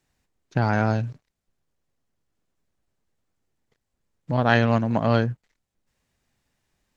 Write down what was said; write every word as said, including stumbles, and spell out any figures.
Trời ơi, bó tay luôn ông nội ơi.